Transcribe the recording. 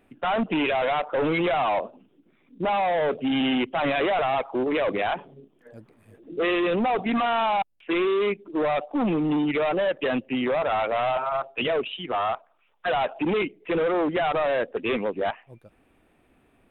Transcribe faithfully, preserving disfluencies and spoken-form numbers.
တန်းတီတာကသုံးယောက်နောက်ဒီဆိုင်ရရတာကိုယောက်ဗျာအေးနောက်ဒီမှာစေဟိုကုမီရောနဲ့ပြန်တီရတာကတယောက်ရှိပါအဲ့ဒါဒီနေ့ကျွန်တော်တို့ရတော့တဲ့တည်င်းပေါ့ဗျာဟုတ်ကဲ့